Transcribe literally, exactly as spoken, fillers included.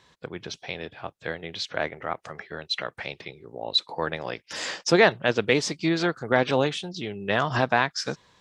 that we just painted out there, and you just drag and drop from here and start painting your walls accordingly. So again, as a basic user, congratulations, you now have access